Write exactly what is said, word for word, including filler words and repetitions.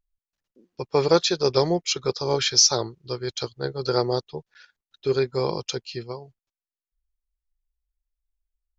Po powrocie do domu przygotował się sam do wieczornego dramatu, który go oczekiwał.